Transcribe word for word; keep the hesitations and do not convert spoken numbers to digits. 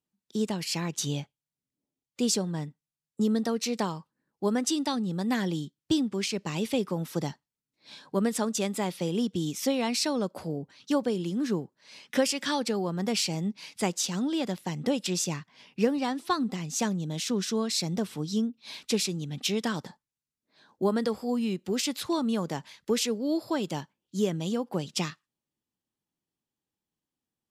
一到十二节。弟兄们，你们都知道，我们进到你们那里并不是白费功夫的。我们从前在腓立比虽然受了苦，又被凌辱，可是靠着我们的神，在强烈的反对之下，仍然放胆向你们述说神的福音，这是你们知道的。我们的呼吁不是错谬的，不是污秽的，也没有诡诈。